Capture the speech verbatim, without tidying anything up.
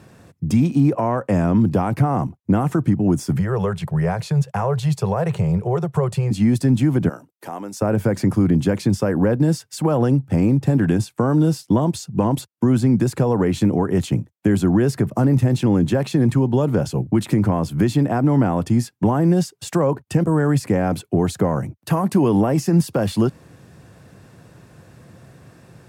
D E R M dot com. Not for people with severe allergic reactions, allergies to lidocaine, or the proteins used in Juvederm. Common side effects include injection site redness, swelling, pain, tenderness, firmness, lumps, bumps, bruising, discoloration, or itching. There's a risk of unintentional injection into a blood vessel, which can cause vision abnormalities, blindness, stroke, temporary scabs, or scarring. Talk to a licensed specialist.